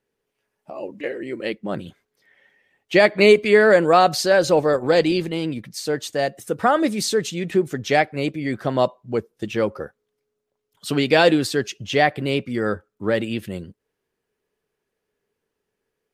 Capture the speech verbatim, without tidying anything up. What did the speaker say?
How dare you make money? Jack Napier and Rob says over at Red Evening, you could search that. It's the problem if you search YouTube for Jack Napier, you come up with the Joker. So what you got to do is search Jack Napier Red Evening.